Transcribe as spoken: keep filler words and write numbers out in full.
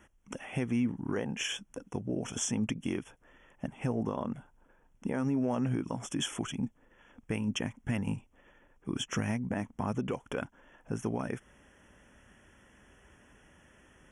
The heavy wrench that the water seemed to give, and held on, the only one who lost his footing being Jack Penny, who was dragged back by the doctor as the wave